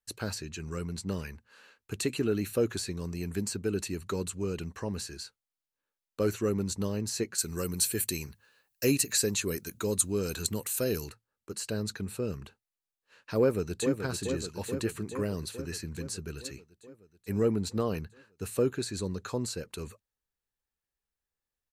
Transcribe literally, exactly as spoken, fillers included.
This passage in Romans nine, particularly focusing on the invincibility of God's word and promises. Both Romans nine six and Romans fifteen eight accentuate that God's word has not failed, but stands confirmed. However, the two passages offer different grounds for this invincibility. In Romans nine, the focus is on the concept of